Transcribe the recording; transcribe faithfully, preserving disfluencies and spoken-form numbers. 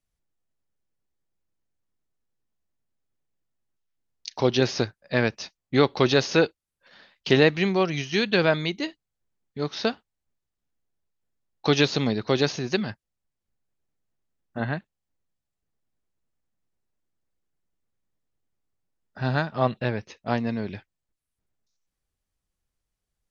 Kocası. Evet. Yok, kocası Celebrimbor yüzüğü döven miydi? Yoksa kocası mıydı? Kocasıydı değil mi? Hı hı. Hı hı. An evet. Aynen öyle.